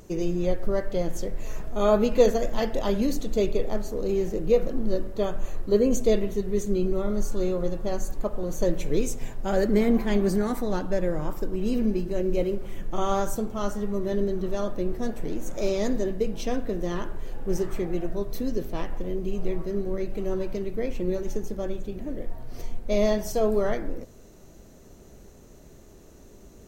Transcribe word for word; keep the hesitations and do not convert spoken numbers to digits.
The uh, correct answer, uh, because I, I, I used to take it absolutely as a given that uh, living standards had risen enormously over the past couple of centuries, uh, that mankind was an awful lot better off, that we'd even begun getting uh, some positive momentum in developing countries, and that a big chunk of that was attributable to the fact that indeed there had been more economic integration, really since about eighteen hundred. And so where I...